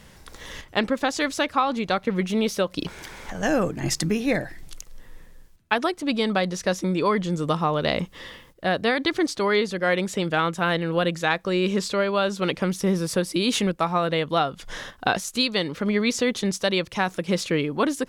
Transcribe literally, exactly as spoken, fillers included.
And Professor of Psychology, Doctor Virginia Silke. Hello, nice to be here. I'd like to begin by discussing the origins of the holiday. Uh, there are different stories regarding Saint Valentine and what exactly his story was when it comes to his association with the holiday of love. Uh, Stephen, from your research and study of Catholic history, what is the